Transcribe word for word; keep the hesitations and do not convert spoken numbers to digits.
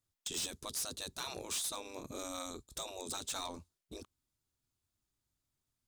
Čiže v podstate tam už som e, k tomu začal